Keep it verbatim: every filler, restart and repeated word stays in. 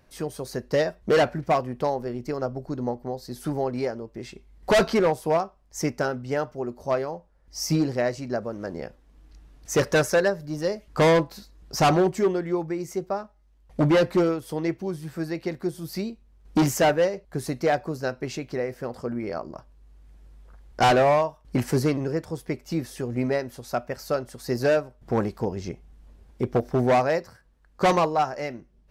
sur cette terre, mais la plupart du temps, en vérité, on a beaucoup de manquements, c'est souvent lié à nos péchés. Quoi qu'il en soit, c'est un bien pour le croyant s'il réagit de la bonne manière. Certains salafs disaient, quand sa monture ne lui obéissait pas, ou bien que son épouse lui faisait quelques soucis, il savait que c'était à cause d'un péché qu'il avait fait entre lui et Allah. Alors, il faisait une rétrospective sur lui-même, sur sa personne, sur ses œuvres, pour les corriger. Et pour pouvoir être comme Allah aime